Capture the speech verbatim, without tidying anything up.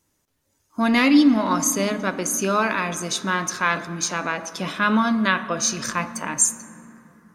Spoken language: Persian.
هنری معاصر و بسیار ارزشمند خلق می‌شود که همان نقاشی خط است.